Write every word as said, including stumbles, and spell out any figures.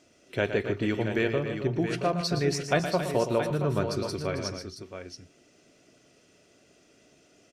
Der Kodierung wäre, dem Buchstaben zunächst einfach fortlaufende Nummern zuzuweisen.